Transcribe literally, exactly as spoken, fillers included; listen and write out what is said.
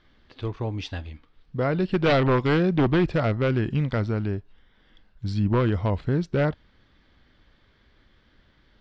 تترک رو میشنویم. بله که در واقع دو بیت اول این غزل زیبای حافظ در